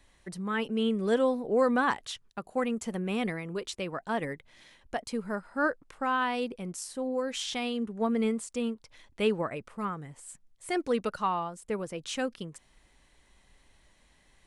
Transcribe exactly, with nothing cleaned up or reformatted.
might mean little or much, according to the manner in which they were uttered, but to her hurt pride and sore shamed woman instinct, they were a promise, simply because there was a choking